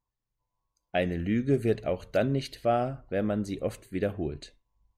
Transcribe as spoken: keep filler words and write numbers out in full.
Eine Lüge wird auch dann nicht wahr, wenn man sie oft wiederholt.